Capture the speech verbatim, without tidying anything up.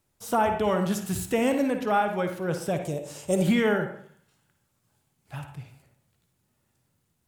side door and just to stand in the driveway for a second and hear nothing.